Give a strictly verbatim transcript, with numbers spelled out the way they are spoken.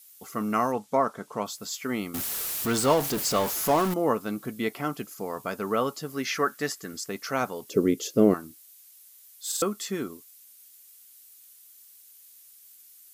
from gnarled bark across the stream resolved itself far more than could be accounted for by the relatively short distance they traveled to reach Thorn. So too,